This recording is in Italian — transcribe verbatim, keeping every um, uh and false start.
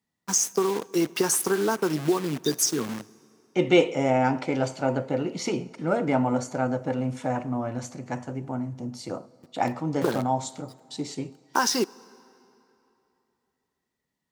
Nastro e piastrellata di buone intenzioni. E beh, eh, anche la strada per lì. Sì, noi abbiamo la strada per l'inferno e la stregata di buone intenzioni. C'è anche un detto Beh. nostro, sì sì. Ah sì.